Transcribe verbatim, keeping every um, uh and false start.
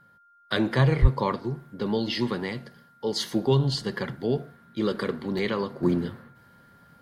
Encara recordo, de molt jovenet, els fogons de carbó i la carbonera a la cuina.